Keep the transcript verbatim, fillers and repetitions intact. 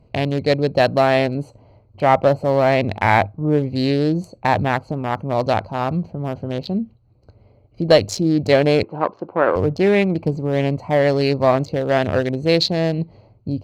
and you're good with deadlines, drop us a line at reviews at maximum rock and roll dot com for more information. If you'd like to donate to help support what we're doing, because we're an entirely volunteer-run organization, you